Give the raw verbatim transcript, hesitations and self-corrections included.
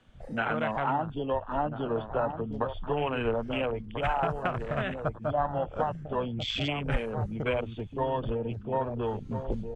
No, no, Angelo, Angelo no, è stato Angelo, il bastone della mia vecchiata, abbiamo fatto insieme diverse cose, ricordo